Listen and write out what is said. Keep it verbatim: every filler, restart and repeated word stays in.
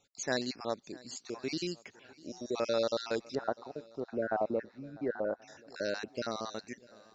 C'est un livre un peu historique où euh, qui raconte la, la vie euh, euh, d'un, d'une